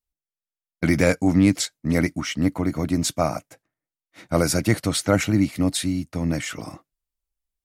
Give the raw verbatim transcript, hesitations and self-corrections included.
Lidé uvnitř měli už několik hodin spát, ale za těchto strašlivých nocí to nešlo.